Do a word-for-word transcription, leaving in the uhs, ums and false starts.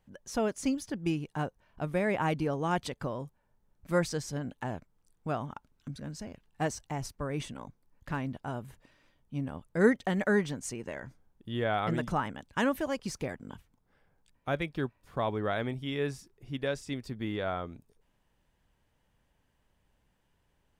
so it seems to be a, a very ideological versus an, uh, well, I'm going to say it, as aspirational kind of, you know, ur- an urgency there. Yeah, I in mean, the climate. I don't feel like he's scared enough. I think you're probably right. I mean, he is. He does seem to be. Um,